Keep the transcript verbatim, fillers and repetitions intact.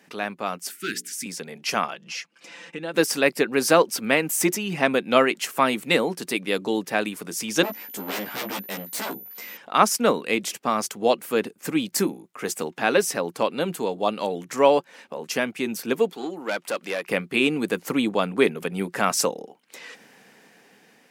Lampard's first season in charge. In other selected results, Man City hammered Norwich five nil to take their goal tally for the season to one hundred two. Arsenal edged past Watford three two. Crystal Palace held Tottenham to a one all draw, while champions Liverpool wrapped up their campaign with a three one win over Newcastle.